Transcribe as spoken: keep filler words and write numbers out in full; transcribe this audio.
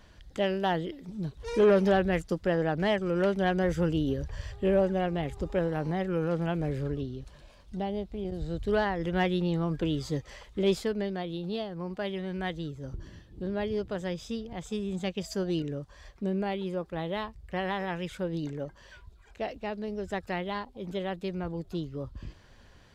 Tra lo long de la mer, tu preu de la mer, lo long de la mer jolia, lo long de la mer, tu preu de la mer, lo long de la mer jolia. M'hanno preso là, i marini mi hanno preso, lei sono miei marini, mio padre e mio marito. Mio marito passa así, así in questo vilo, mio marito Clara, Clara la Ricciovilo, che vengo da Clara e entrate in Mabutico.